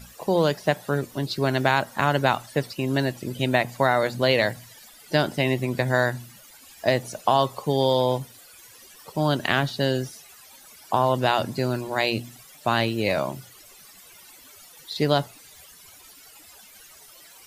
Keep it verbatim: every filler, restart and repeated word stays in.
cool, except for when she went about out about fifteen minutes and came back four hours later. Don't say anything to her. It's all cool. Cool and Asha's all about doing right by you. She left